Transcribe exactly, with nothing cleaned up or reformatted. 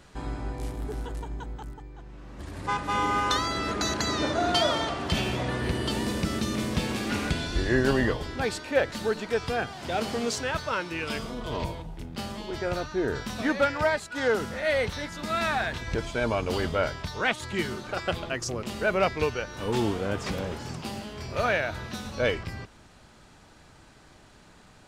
Here we go. Nice kicks. Where'd you get them? Got them from the Snap-on dealer. Oh. What we got up here? You've been rescued. Hey, thanks a lot. Get Sam on the way back. Rescued. Excellent. Rev it up a little bit. Oh, that's nice. Oh, yeah. Hey.